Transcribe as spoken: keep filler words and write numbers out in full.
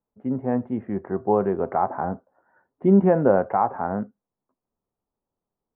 今天继续直播这个杂谈。今天的杂谈